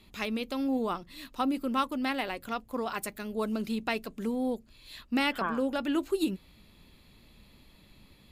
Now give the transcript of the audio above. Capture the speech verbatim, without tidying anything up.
ภัยไม่ต้องห่วงเพราะมีคุณพ่อคุณแม่หลายๆครอบครัวอาจจะกังวลบางทีไปกับลูกแม่กับลูกแล้วเป็นลูกผู้หญิง